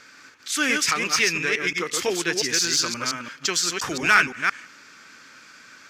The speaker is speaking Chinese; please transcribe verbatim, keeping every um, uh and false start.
最常见的一个错误的解释是什么呢？就是苦难